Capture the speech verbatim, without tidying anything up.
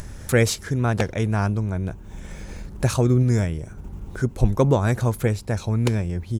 เฟรชขึ้นมาจากไอ้น้ำตรงนั้นอะแต่เขาดูเหนื่อยอะคือผมก็บอกให้เขาเฟรชแต่เขาเหนื่อยอะพี่